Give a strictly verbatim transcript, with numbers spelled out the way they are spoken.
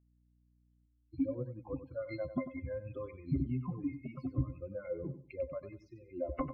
y logra encontrarla patinando en el viejo edificio abandonado que aparece en la